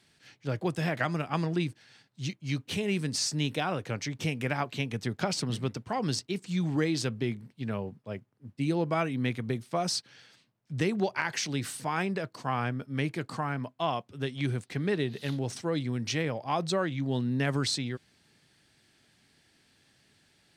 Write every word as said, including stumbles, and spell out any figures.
You're like, what the heck? I'm gonna I'm gonna leave. You you can't even sneak out of the country. You can't get out. Can't get through customs. But the problem is, if you raise a big you know like deal about it, you make a big fuss, they will actually find a crime, make a crime up that you have committed, and will throw you in jail. Odds are you will never see your